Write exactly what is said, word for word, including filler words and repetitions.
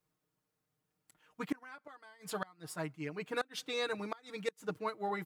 We can wrap our minds around this idea, and we can understand, and we might even get to the point where we've